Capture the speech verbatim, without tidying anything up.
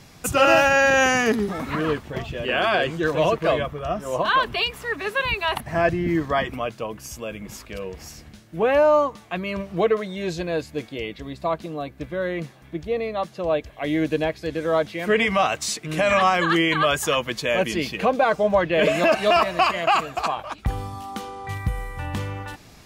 Really appreciate yeah, it. Yeah, you're welcome. Up with us. You're welcome. Oh, thanks for visiting us. How do you rate my dog's sledding skills? Well, I mean, what are we using as the gauge? Are we talking like the very beginning up to like, are you the next Iditarod champion? Pretty much. Mm. Can I win myself a championship? Let's see. Come back one more day. You'll, you'll be in the champion spot.